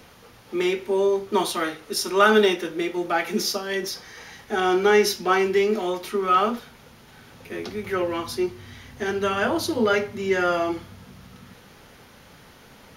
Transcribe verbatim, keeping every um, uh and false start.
maple, no sorry, it's a laminated maple back and sides. Uh, nice binding all throughout. Okay, good girl Roxy. And uh, I also like the um,